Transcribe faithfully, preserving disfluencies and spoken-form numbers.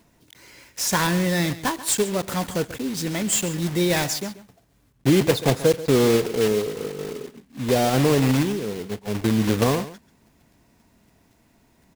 Ça a un impact sur votre entreprise et même sur l'idéation? Oui, parce qu'en fait, euh, euh, il y a un an et demi, euh, donc en deux mille vingt,